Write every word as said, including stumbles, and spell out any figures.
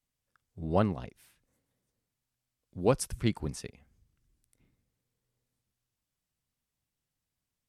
one life. What's the frequency?